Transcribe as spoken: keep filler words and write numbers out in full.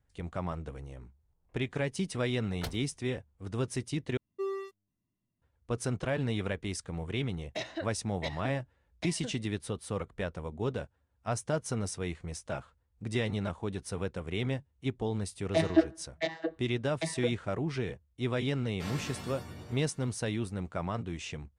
командованием прекратить военные действия в двадцати трёх по центральноевропейскому времени восьмого мая тысяча девятьсот сорок пятого года остаться на своих местах, где они находятся в это время, и полностью разоружиться, передав все их оружие и военное имущество местным союзным командующим